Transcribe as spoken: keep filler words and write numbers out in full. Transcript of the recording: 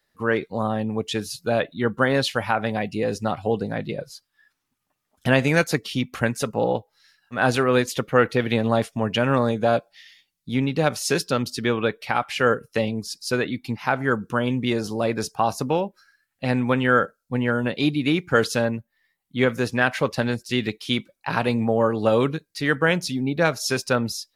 great line, which is that your brain is for having ideas, not holding ideas. And I think that's a key principle as it relates to productivity in life more generally, that you need to have systems to be able to capture things so that you can have your brain be as light as possible. And when you're when you're an A D D person, you have this natural tendency to keep adding more load to your brain. So you need to have systems